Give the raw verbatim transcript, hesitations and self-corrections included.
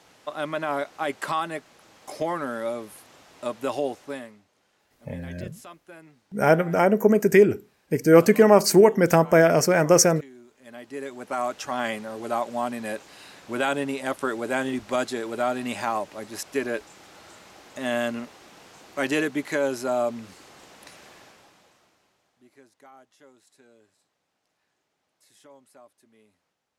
I'm an uh, iconic corner of of the whole thing. I mean, I did something. Nej, de, nej, de kommer inte till. Victor, jag tycker de har haft svårt med Tampa, alltså ända sen. And I did it without trying or without wanting it, without any effort, without any budget, without any help. I just did it, and I did it because um, because God chose to to show Himself to me.